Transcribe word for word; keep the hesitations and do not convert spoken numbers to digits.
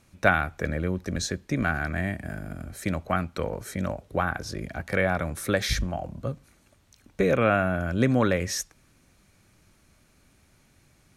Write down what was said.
nelle ultime settimane eh, fino, quanto, fino quasi a creare un flash mob per eh, le molestie